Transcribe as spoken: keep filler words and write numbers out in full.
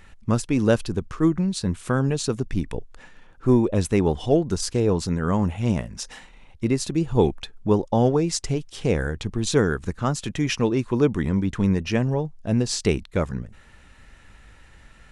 must be left to the prudence and firmness of the people, who, as they will hold the scales in their own hands, it is to be hoped will always take care to preserve the constitutional equilibrium between the general and the state government.